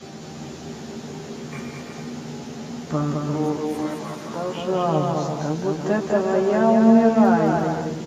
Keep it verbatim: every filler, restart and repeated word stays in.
Пожалуйста, вот этого я умираю.